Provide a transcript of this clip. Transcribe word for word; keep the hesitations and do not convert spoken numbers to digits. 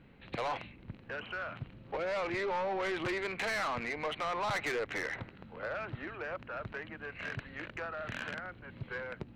Hello? Yes, sir. Well, you always leaving town. You must not like it up here. Well, you left. I figured that if you got out of town, that uh,